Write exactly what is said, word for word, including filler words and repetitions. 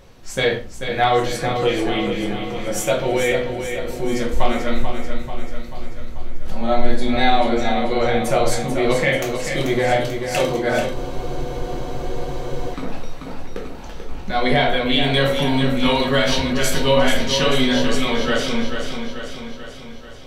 Stay, stay. Now we're just gonna play the waiting game. I'm gonna step away, Foodie's in front of him, front of him, front of him, front of him, front of him. And what I'm gonna do now is I'm gonna go ahead and tell Scooby, okay, Scooby, go ahead, Soko, go ahead. Now we have them eating their food, no aggression, just to go ahead and show you that there's no aggression.